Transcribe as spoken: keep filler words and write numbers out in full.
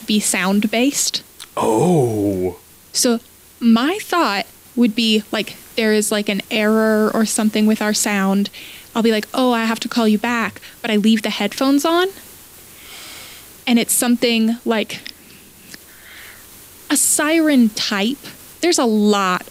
be sound-based. Oh. So my thought would be, like, there is, like, an error or something with our sound. I'll be like, oh, I have to call you back, but I leave the headphones on. And it's something like a siren type. There's a lot